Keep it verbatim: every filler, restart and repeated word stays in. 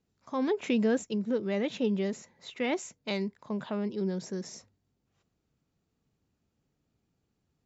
Common triggers include weather changes, stress, and concurrent illnesses.